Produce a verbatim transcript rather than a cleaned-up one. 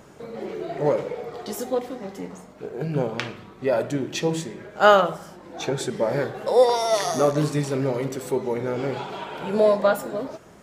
What? Do you support football teams? No. Yeah, I do. Chelsea. Oh. Chelsea by here. Oh. No, these days I'm not into football, you know what I mean? You more on basketball?